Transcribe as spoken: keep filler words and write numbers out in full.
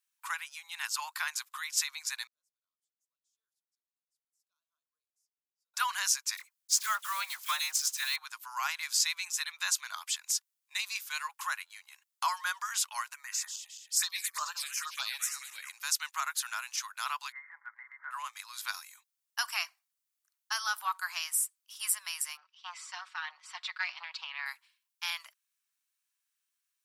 Credit Union has all kinds of great savings and Don't hesitate. Start growing your finances today with a variety of savings and investment options. Navy Federal Credit Union. Our members are the mission. Savings products insured by N C U A. Investment products are not insured, not obligations of Navy Federal, and may lose value. Okay. I love Walker Hayes. He's amazing. He's so fun, such a great entertainer, and